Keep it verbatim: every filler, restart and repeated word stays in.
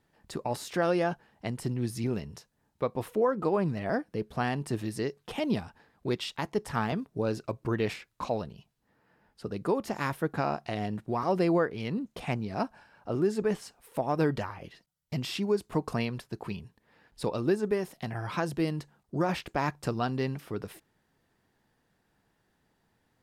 to Australia, and to New Zealand. But before going there, they planned to visit Kenya, which at the time was a British colony. So they go to Africa, and while they were in Kenya, Elizabeth's father died, and she was proclaimed the queen. So Elizabeth and her husband rushed back to London for the